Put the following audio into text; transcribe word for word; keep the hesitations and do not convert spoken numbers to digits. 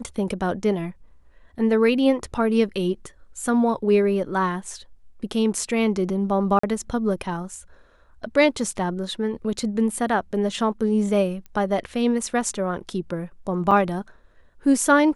to think about dinner, and the radiant party of eight, somewhat weary at last, became stranded in Bombarda's public house, a branch establishment which had been set up in the Champs-Élysées by that famous restaurant keeper, Bombarda, whose sign